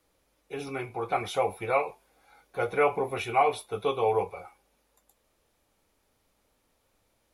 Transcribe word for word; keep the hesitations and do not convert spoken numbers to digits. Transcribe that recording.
És una important seu firal que atreu professionals de tota Europa.